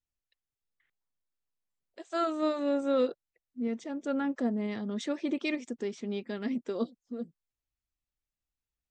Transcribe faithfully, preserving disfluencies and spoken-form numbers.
そうそうそうそう。いや、ちゃんとなんかね、あの、消費できる人と一緒に行かないと。